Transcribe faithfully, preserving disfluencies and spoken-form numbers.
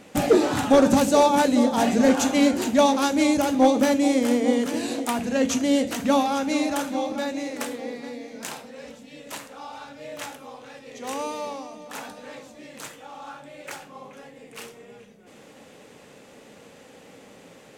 مرتضی علی ادرکنی یا امیر المؤمنین، ادرکنی یا امیر المؤمنین،